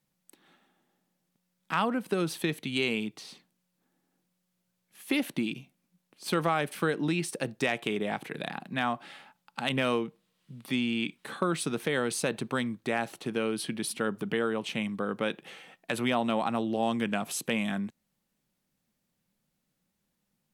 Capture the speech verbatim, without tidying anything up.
Out of those fifty-eight, fifty survived for at least a decade after that. Now, I know the curse of the Pharaoh is said to bring death to those who disturb the burial chamber, but as we all know, on a long enough span,